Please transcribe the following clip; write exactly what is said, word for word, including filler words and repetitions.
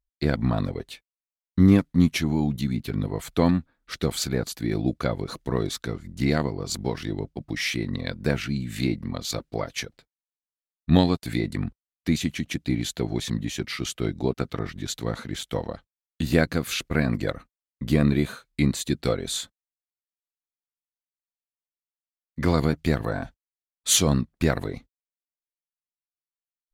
и обманывать. Нет ничего удивительного в том, что вследствие лукавых происков дьявола с Божьего попущения даже и ведьма заплачет. Молот ведьм, тысяча четыреста восемьдесят шестой год от Рождества Христова. Яков Шпренгер, Генрих Инститорис. Глава первая. Сон первый.